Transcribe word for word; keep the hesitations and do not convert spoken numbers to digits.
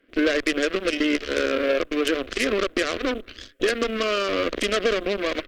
اللاعبين هذوما اللي ربي يوجههم خير وربي يعاونهم، لانهم في نظرهم هما